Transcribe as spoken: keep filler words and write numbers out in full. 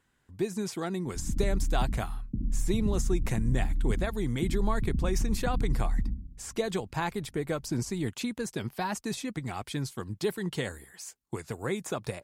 Business running with Stamps dot com. Seamlessly connect with every major marketplace and shopping cart. Schedule package pickups and see your cheapest and fastest shipping options from different carriers with rates up to